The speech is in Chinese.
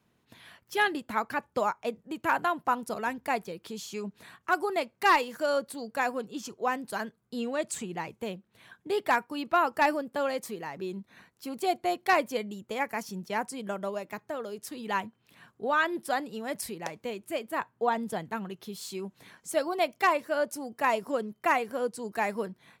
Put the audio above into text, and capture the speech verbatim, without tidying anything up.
正日头较大，会日头当帮助咱钙质吸收。啊，阮的钙好注钙粉，伊是完全养在喙内底。你甲规包钙粉倒咧喙内面，就这底钙质二滴啊，甲新正水落落的，甲倒落去喙内，完全养在喙内底，这才完全当互你吸收。所以阮的钙好注钙粉，钙好注钙粉。